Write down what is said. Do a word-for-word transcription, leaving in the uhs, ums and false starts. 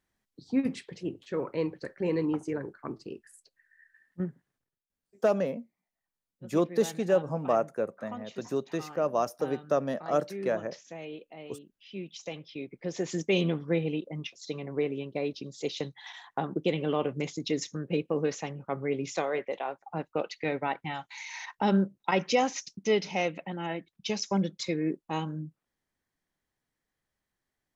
huge potential, and particularly in a New Zealand context. में ज्योतिष की जब हम बात करते हैं तो ज्योतिष का वास्तविकता में अर्थ क्या है? A huge thank you, because this has been a really interesting and a really engaging session. Um, we're getting a lot of messages from people who are saying, "Look, I'm really sorry that I've I've got to go right now." Um, I just did have, and I just wanted to um,